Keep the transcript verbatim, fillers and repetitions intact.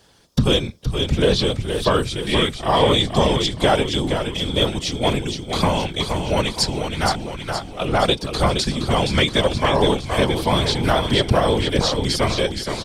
putting putting pleasure first. If always doing what you gotta do and let what you want to do come if you want it to, and not allow it to come to you. Don't make that a priority. Having fun should not be a priority. That should be something that